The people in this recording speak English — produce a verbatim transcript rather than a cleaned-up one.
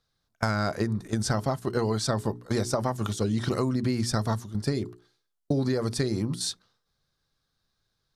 uh, in in South Africa or South yeah South Africa. So you can only be South African team. All the other teams